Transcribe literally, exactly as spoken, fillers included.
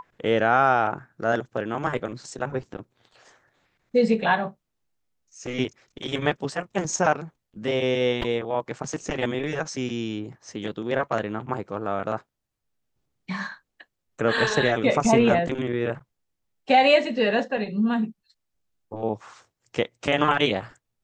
era la de los Padrinos Mágicos, no sé si la has visto. Sí, sí, claro. Sí, y me puse a pensar de, wow, qué fácil sería mi vida si, si yo tuviera padrinos mágicos, la verdad. Creo que sería algo ¿Qué, qué fascinante harías? en mi vida. ¿Qué harías si tuvieras padrinos mágicos? Uf, ¿qué, qué no haría?